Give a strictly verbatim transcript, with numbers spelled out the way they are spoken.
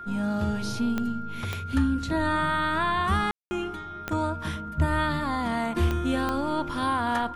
有心摘。